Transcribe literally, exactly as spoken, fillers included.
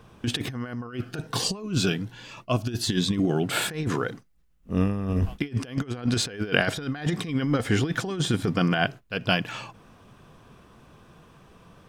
to commemorate the closing of the Disney World favorite. Mm. It then goes on to say that after the Magic Kingdom officially closes for the night, that night,